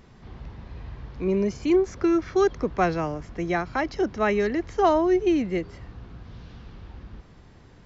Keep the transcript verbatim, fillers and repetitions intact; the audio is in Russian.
Минусинскую фотку, пожалуйста, я хочу твое лицо увидеть.